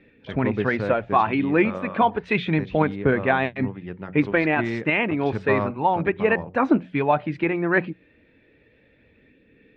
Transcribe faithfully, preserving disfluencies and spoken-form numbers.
twenty-three so far. He leads the competition in points per game. He's been outstanding all season long, but yet it doesn't feel like he's getting the recognition.